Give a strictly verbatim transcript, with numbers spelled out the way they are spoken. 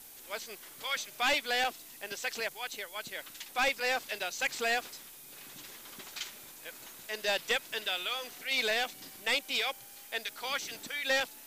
Listen, caution, five left and the six left. Watch here, watch here. Five left and the six left. In the dip and the long three left. ninety up and the caution two left.